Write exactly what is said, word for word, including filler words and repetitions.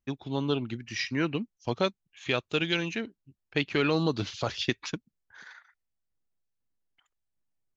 yıl kullanırım gibi düşünüyordum. Fakat fiyatları görünce pek öyle olmadığını fark ettim.